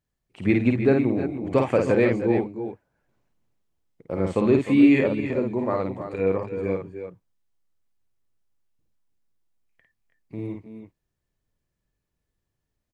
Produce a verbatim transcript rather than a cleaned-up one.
كبير جدا و- وتحفه اثريه من جوه. انا صليت فيه قبل كده الجمعه لما كنت رحت زياره. مم.